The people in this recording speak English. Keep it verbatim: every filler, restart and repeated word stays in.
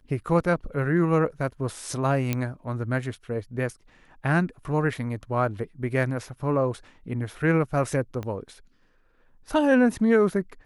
He caught up a ruler that was lying on the magistrate's desk and, flourishing it wildly, began as follows in a shrill falsetto voice. "Silence, music!